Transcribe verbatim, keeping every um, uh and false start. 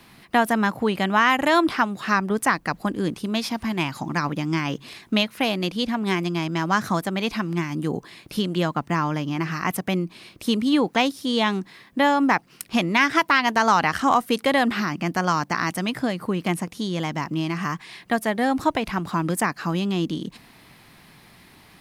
เราจะมาคุยกันว่าเริ่มทำความรู้จักกับคนอื่นที่ไม่ใช่แผนกของเรายังไง make friend ในที่ทำงานยังไงแม้ว่าเขาจะไม่ได้ทำงานอยู่ทีมเดียวกับเราอะไรเงี้ยนะคะอาจจะเป็นทีมที่อยู่ใกล้เคียงเริ่มแบบเห็นหน้าค่าตากันตลอดอะเข้าออฟฟิศก็เดินผ่านกันตลอดแต่อาจจะไม่เคยคุยกันสักทีอะไรแบบนี้นะคะเราจะเริ่มเข้าไปทำความรู้จักเขายังไงดี